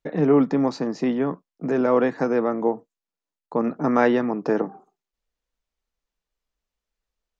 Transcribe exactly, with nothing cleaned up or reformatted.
El último sencillo de La Oreja de Van Gogh con Amaia Montero.